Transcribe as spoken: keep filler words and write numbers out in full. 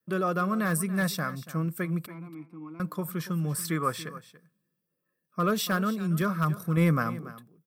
دل آدما نزدیک نشم چون فکر می‌کردم احتمالاً کفرشون مصری باشه. حالا شنون اینجا همخونه من بود.